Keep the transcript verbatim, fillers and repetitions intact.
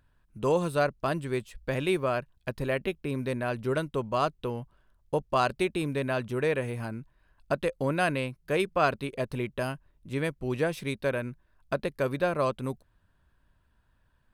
ਦੋ ਹਜ਼ਾਰ ਪੰਜ ਵਿੱਚ ਪਹਿਲੀ ਵਾਰ ਐਥਲੈਟਿਕ ਟੀਮ ਦੇ ਨਾਲ ਜੁੜਨ ਤੋਂ ਬਾਅਦ ਤੋਂ ਉਹ ਭਾਰਤੀ ਟੀਮ ਦੇ ਨਾਲ ਜੁੜੇ ਰਹੇ ਹਨ ਅਤੇ ਉਨ੍ਹਾਂ ਨੇ ਕਈ ਭਾਰਤੀ ਐਥਲੀਟਾਂ ਜਿਵੇਂ ਪੂਜਾ ਸ਼੍ਰੀਧਰਨ ਅਤੇ ਕਵਿਤਾ ਰਾਉਤ ਨੂੰ